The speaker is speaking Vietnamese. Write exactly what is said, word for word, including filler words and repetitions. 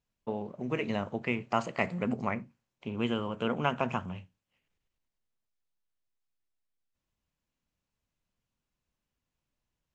Ồ, ông quyết định là ok, tao sẽ cải tổ lại bộ máy. Thì bây giờ tớ cũng đang căng thẳng này.